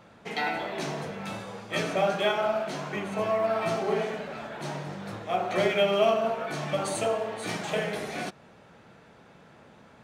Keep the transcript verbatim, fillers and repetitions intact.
If I die before I wake, I pray to Lord my soul to take.